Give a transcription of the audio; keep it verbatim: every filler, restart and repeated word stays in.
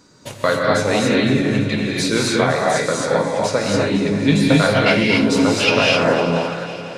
Bei Passaini in dem Bezirk Weiz beim Ort Passaini im österreichischen Bundesland Steiermark.